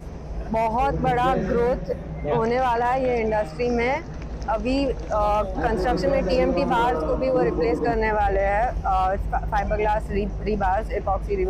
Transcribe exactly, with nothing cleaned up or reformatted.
बहुत बड़ा ग्रोथ होने वाला है ये इंडस्ट्री में। अभी कंस्ट्रक्शन में टीएमटी बार्स को भी वो रिप्लेस करने वाले हैं, फाइबर ग्लास री बार्स, एपॉक्सी री